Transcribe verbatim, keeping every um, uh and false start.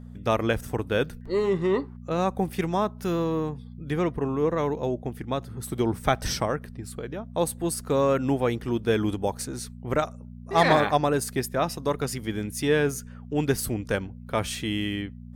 dar Left four Dead. Uh-huh. A confirmat, uh, developerul lor au, au confirmat, studioul Fat Shark din Suedia, au spus că nu va include loot boxes. Vrea, yeah. am, am ales chestia asta doar ca să evidențiez unde suntem ca și